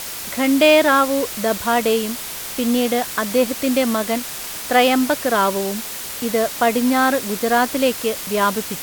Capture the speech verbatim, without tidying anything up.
ഖണ്ഡേറാവു ദഭാഡെയും പിന്നീട് അദ്ദേഹത്തിന്റെ മകൻ ത്രയംബക് റാവുവും ഇത് പടിഞ്ഞാറ് ഗുജറാത്തിലേക്ക് വ്യാപിപ്പിച്ചു.